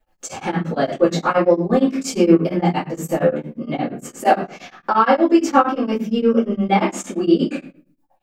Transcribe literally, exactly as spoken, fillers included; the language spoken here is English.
template, which I will link to in the episode notes. So I will be talking with you next week